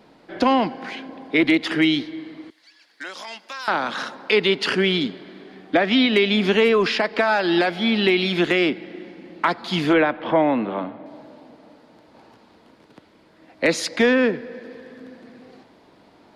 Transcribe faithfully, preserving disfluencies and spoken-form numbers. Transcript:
Le temple est détruit, le rempart est détruit, la ville est livrée aux chacals, la ville est livrée à qui veut la prendre. Est-ce que